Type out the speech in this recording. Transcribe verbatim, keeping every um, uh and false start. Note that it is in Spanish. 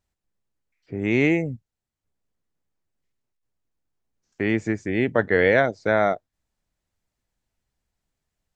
Sí, sí, sí, sí, para que veas, o sea,